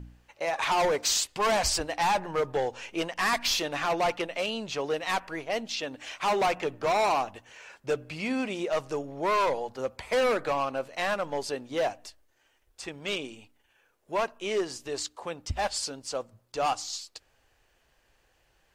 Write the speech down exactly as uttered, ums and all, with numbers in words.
How express and admirable in action, how like an angel in apprehension, how like a god. The beauty of the world, the paragon of animals, and yet, to me, what is this quintessence of dust?